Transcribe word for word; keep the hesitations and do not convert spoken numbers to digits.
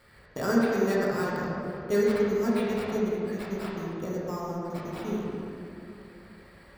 The odds were never idle. There was to be much festivity Christmas Eve and the ball on Christmas Eve.